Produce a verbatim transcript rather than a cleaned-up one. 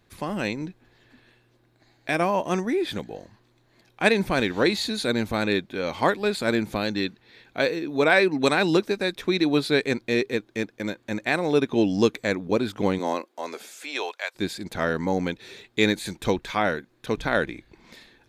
find at all unreasonable. I didn't find it racist. I didn't find it uh, heartless. I didn't find it. I, what I when I looked at that tweet, it was a, an, a, an, an an analytical look at what is going on on the field at this entire moment in its totality.